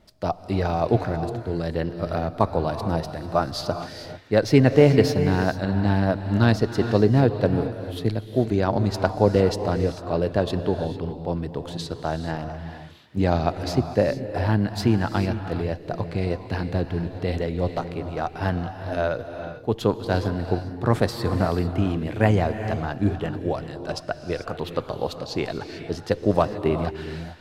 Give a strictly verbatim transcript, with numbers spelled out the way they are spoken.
ja Ukrainasta tulleiden ää, pakolaisnaisten kanssa. Ja siinä tehdessä nämä, nämä naiset sitten oli näyttänyt sille kuvia omista kodeistaan, jotka oli täysin tuhoutunut pommituksissa tai näin. Ja sitten hän siinä ajatteli, että okei, että hän täytyy nyt tehdä jotakin, ja hän ää, kutsui sellaisen niin kuin professionaalin tiimin räjäyttämään yhden huoneen tästä virkatusta talosta siellä. Ja sitten se kuvattiin, ja